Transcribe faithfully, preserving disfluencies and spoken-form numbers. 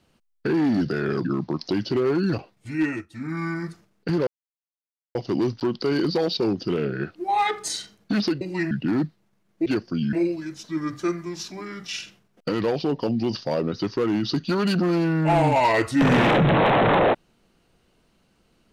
Hey there, your birthday today? Yeah, dude. Adolf Hitler's birthday is also today. What? Here's a holy dude. Gift for you. Holy, it's the Nintendo Switch. And it also comes with Five Nights at Freddy's security breach. Aw, dude.